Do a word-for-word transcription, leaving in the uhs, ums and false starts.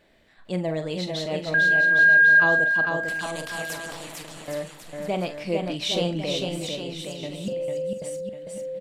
in the relationship, how the couple communicates with each other, then it could be shame-based.